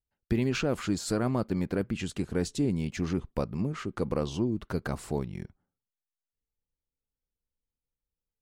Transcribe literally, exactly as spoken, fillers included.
перемешавшись с ароматами тропических растений и чужих подмышек, образуют какофонию.